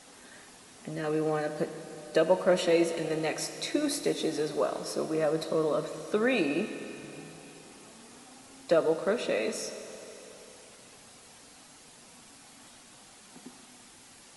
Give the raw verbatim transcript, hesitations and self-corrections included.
And now we want to put double crochets in the next two stitches as well. So we have a total of three double crochets.